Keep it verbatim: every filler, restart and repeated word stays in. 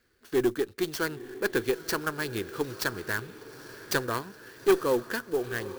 về điều kiện kinh doanh đã thực hiện trong năm hai nghìn không trăm mười tám. Trong đó, yêu cầu các bộ ngành